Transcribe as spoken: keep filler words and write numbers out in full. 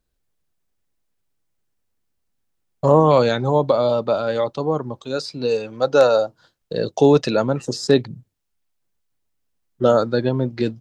اه يعني هو بقى بقى يعتبر مقياس لمدى قوة الأمان في السجن. لا ده جامد جدا.